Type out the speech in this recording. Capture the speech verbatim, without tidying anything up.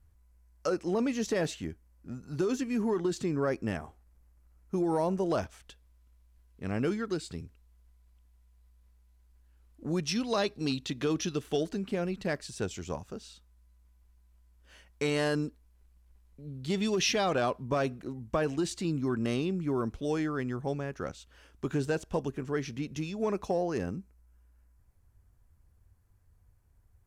uh, let me just ask you, those of you who are listening right now, who are on the left, and I know you're listening, would you like me to go to the Fulton County Tax Assessor's Office and give you a shout out by by listing your name, your employer, and your home address? Because that's public information. Do, do you want to call in